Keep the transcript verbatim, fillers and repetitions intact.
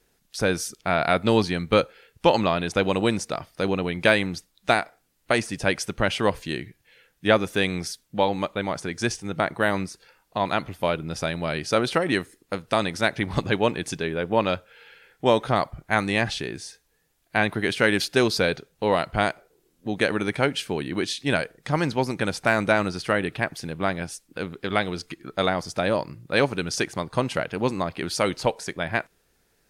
says uh, ad nauseum. But bottom line is they want to win stuff. They want to win games. That basically takes the pressure off you. The other things, while they might still exist in the background, aren't amplified in the same way. So Australia have, have done exactly what they wanted to do. They won a World Cup and the Ashes. And Cricket Australia have still said, all right, Pat, we'll get rid of the coach for you. Which, you know, Cummins wasn't going to stand down as Australia captain if Langer, if Langer was allowed to stay on. They offered him a six-month contract. It wasn't like it was so toxic they had.